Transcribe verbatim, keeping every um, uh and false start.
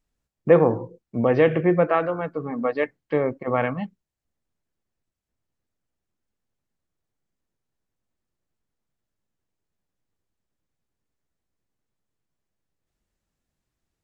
देखो, बजट भी बता दो मैं तुम्हें, बजट के बारे में।